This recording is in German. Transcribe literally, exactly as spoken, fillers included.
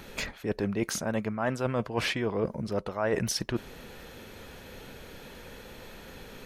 wird demnächst eine gemeinsame Broschüre unserer drei Institutionen